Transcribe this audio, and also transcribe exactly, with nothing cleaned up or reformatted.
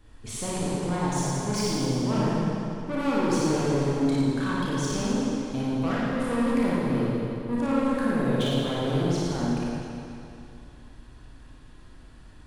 The second glass of whiskey and water would always enable him to cock his cane and bark before the company with all the courage of my lady's punk.